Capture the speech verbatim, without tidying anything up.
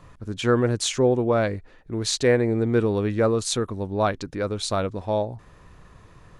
But the German had strolled away and was standing in the middle of a yellow circle of light at the other side of the hall.